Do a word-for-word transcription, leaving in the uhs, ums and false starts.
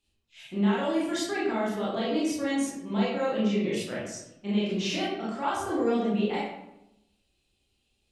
Not only for sprint cars, but lightning sprints, micro, and junior sprints. And they can ship across the world and be